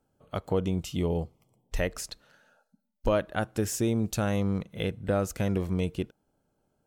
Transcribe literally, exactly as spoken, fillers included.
according to your text. But at the same time, it does kind of make it